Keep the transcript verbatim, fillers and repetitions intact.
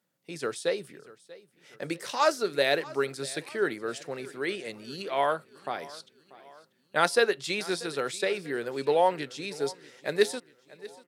He's our Savior. And because of that, it brings us security. Verse twenty-three, and ye are Christ. Now, I said that Jesus is our Savior and that we belong to Jesus, and this is